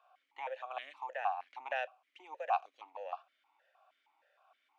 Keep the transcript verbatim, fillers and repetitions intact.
แกไปทำอะไรให้เขาด่าธรรมดาพี่เขาก็ด่าทุกคนปะวะ